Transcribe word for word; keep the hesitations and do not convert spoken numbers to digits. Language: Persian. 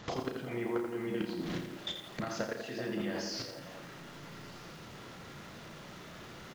خودتون میبرید و میدوزید. مسئله چیز دیگه است.